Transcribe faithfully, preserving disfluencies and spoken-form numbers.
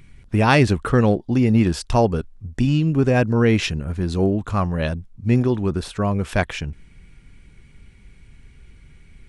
The eyes of Colonel Leonidas Talbot beamed with admiration of his old comrade, mingled with a strong affection.